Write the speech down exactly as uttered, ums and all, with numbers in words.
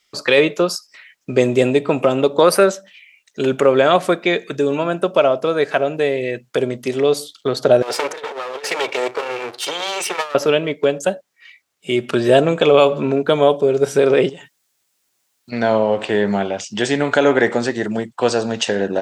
los créditos, vendiendo y comprando cosas. El problema fue que de un momento para otro dejaron de permitir los, los tradeos entre jugadores y me quedé con muchísima basura en mi cuenta y pues ya nunca, lo va, nunca me voy a poder deshacer de ella. No, qué malas. Yo sí nunca logré conseguir muy, cosas muy chéveres. La